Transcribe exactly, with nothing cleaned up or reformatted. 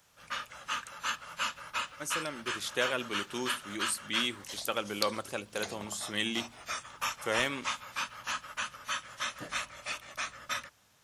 مثلا بتشتغل بلوتوث ويو اس بي، وبتشتغل باللي هو مدخل التلاتة ونص ملي، فاهم؟